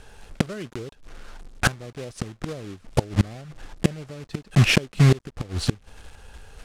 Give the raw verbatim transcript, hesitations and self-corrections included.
A very good, and I dare say brave, old man, enervated and shaking with the palsy.